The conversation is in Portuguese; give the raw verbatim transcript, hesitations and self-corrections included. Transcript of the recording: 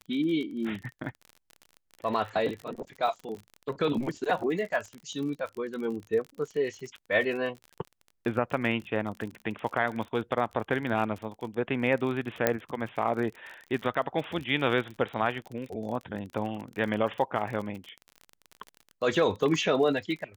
aqui e pra matar ele, pra não ficar pô, trocando muito. Isso é ruim, né, cara? Você fica assistindo muita coisa ao mesmo tempo, você, você se perde, né? Exatamente, é, não, tem, tem que focar em algumas coisas pra, pra terminar, né? Quando vê, tem meia dúzia de séries começadas e, e tu acaba confundindo, às vezes, um personagem com um com o outro, né? Então é melhor focar, realmente. Claudião, estão me chamando aqui, cara,